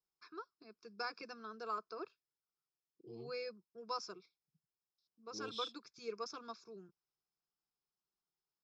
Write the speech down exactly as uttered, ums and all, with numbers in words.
لحمة هي بتتباع كده من عند العطار، و اهم. وبصل، بصل ماشي. برضه كتير، بصل مفروم.